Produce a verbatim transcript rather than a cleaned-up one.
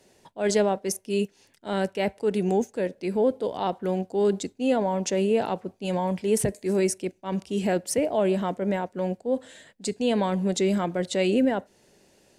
और जब आप इसकी कैप को रिमूव करते हो तो आप लोगों को जितनी अमाउंट चाहिए आप उतनी अमाउंट ले सकते हो इसके पंप की हेल्प से। और यहाँ पर मैं आप लोगों को जितनी अमाउंट मुझे यहाँ पर चाहिए मैं आप